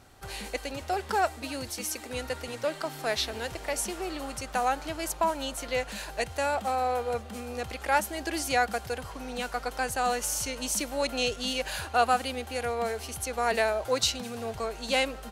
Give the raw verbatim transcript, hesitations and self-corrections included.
Это не только бьюти-сегмент, это не только фэшн, но это красивые люди, талантливые исполнители, это э, прекрасные друзья, которых у меня, как оказалось, и сегодня, и э, во время первого фестиваля очень много. И я им